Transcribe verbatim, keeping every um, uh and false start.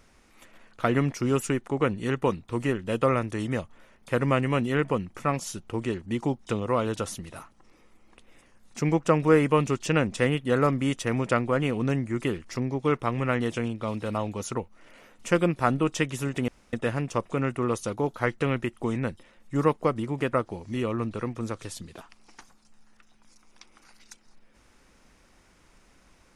갈륨 주요 수입국은 일본, 독일, 네덜란드이며 게르마늄은 일본, 프랑스, 독일, 미국 등으로 알려졌습니다. 중국 정부의 이번 조치는 제닛 옐런 미 재무장관이 오는 육 일 중국을 방문할 예정인 가운데 나온 것으로 최근 반도체 기술 등에 대한 접근을 둘러싸고 갈등을 빚고 있는 유럽과 미국이라고 미 언론들은 분석했습니다.